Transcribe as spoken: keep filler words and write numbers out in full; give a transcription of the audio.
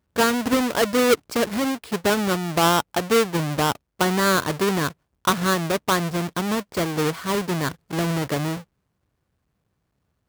ꯀꯥꯡꯗ꯭ꯔꯨꯝ ꯑꯗꯨ ꯆꯠꯍꯟꯈꯤꯕ ꯉꯝꯕ ꯑꯗꯨꯒꯨꯝꯕ ꯄꯅꯥ ꯑꯗꯨꯅ ꯑꯍꯥꯟꯕ ꯄꯥꯟꯖꯟ ꯑꯃ ꯆꯜꯂꯦ ꯍꯥꯏꯗꯨꯅ ꯂꯧꯅꯒꯅꯤ꯫